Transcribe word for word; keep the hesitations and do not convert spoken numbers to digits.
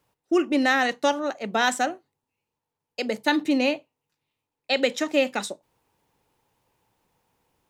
hulɓinaare torla e baasal eɓe tampine eɓe coke kaso.